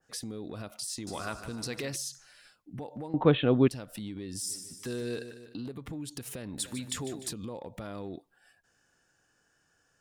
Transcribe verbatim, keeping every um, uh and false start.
and we'll, we'll have to see what happens. I guess what one question I would have for you is the Liverpool's defence. We talked a lot about